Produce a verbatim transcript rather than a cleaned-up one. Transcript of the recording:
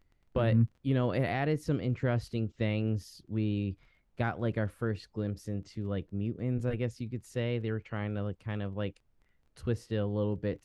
But, mm-hmm. you know, it added some interesting things. We got, like, our first glimpse into, like, mutants, I guess you could say. They were trying to, like, kind of, like, twist it a little bit